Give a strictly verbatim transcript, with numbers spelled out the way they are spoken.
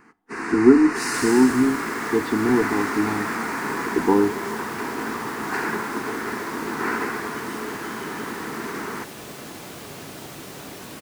The wind told me what you know about life, the boy.